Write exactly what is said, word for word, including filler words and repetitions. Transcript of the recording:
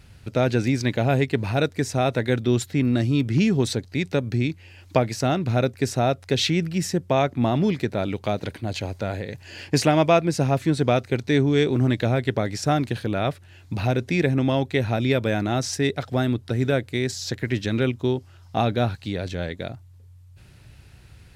मुमताज अजीज ने कहा है कि भारत के साथ अगर दोस्ती नहीं भी हो सकती तब भी पाकिस्तान भारत के साथ कशीदगी से पाक मामूल के ताल्लुकात रखना चाहता है। इस्लामाबाद में सहाफ़ियों से बात करते हुए उन्होंने कहा कि पाकिस्तान के ख़िलाफ़ भारतीय रहनुमाओं के हालिया बयानात से अक़वाम मुत्तहिदा के सेक्रेटरी जनरल को आगाह किया जाएगा।